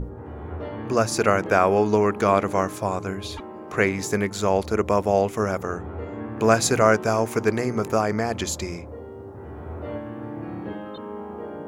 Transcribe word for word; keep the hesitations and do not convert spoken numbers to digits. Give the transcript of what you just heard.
Blessed art thou, O Lord God of our fathers, praised and exalted above all forever. Blessed art thou for the name of thy majesty.